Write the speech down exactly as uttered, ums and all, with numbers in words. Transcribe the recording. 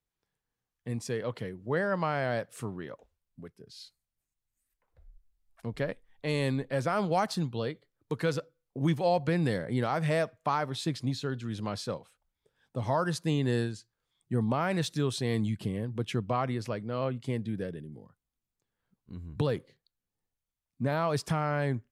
and say, okay, where am I at for real with this? Okay. And as I'm watching Blake, because we've all been there, you know, I've had five or six knee surgeries myself. The hardest thing is your mind is still saying you can, but your body is like, no, you can't do that anymore. Mm-hmm. Blake, now it's time